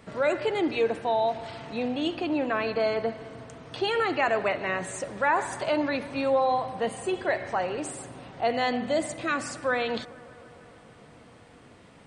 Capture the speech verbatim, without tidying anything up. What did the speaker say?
Broken and beautiful, unique and united, Can I Get a Witness, Rest and Refuel, The Secret Place, and then this past spring,